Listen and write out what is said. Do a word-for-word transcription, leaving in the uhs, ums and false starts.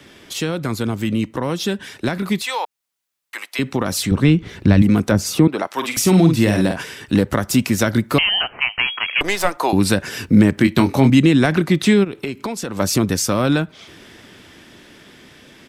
Dans un avenir proche, l'agriculture pour assurer l'alimentation de la production mondiale. Les pratiques agricoles sont mises en cause, mais peut-on combiner l'agriculture et conservation des sols?